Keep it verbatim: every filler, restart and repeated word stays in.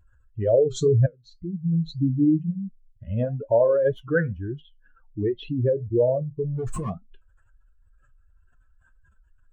He also had Steedman's division and R S Granger's, which he had drawn from the front.